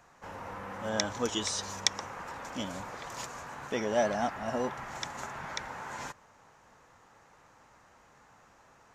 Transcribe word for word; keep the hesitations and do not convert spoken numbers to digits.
uh, which is, you know, figure that out, I hope.